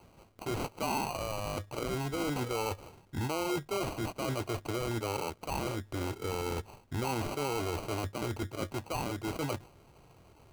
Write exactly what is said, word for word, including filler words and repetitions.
si sta uh, prendendo molto, si stanno costruendo tanti, eh, non solo, sono tanti praticanti, insomma